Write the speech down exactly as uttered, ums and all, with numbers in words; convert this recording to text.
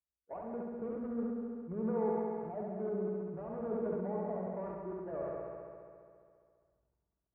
Only Kim Minogue has been nominated more than for this award.